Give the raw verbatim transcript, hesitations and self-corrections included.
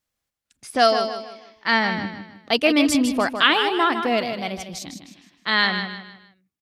So, um, like I mentioned before, I am not good at meditation. Um,